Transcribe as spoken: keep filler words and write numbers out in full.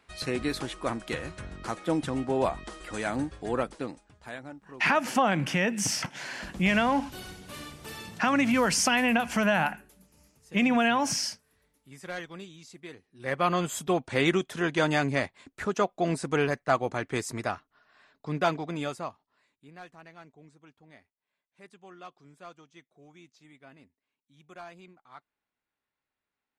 세계 소식과 함께 각종 정보와 교양, 오락 등 다양한 프로그램. Have fun, kids. You know? How many of you are signing up for that? Anyone else? 이스라엘군이 이십 일 레바논 수도 베이루트를 겨냥해 표적 공습을 했다고 발표했습니다. 군 당국은 이어서 이날 단행한 공습을 통해 헤즈볼라 군사 조직 고위 지휘관인 이브라힘 악